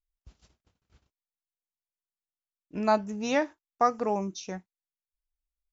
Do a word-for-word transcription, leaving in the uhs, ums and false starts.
на две погромче